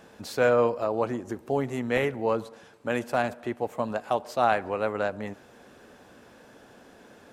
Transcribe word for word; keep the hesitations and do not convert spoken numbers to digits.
And so uh, what he, the point he made was many times people from the outside, whatever that means,